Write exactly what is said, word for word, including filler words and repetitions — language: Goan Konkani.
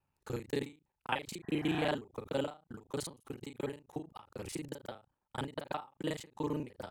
खंय तरी आयची पिढी ह्या लोककला लोकसंस्कृती कडेन खूब आकर्शीत जाता आनी ताका आपलेशें करून घेता.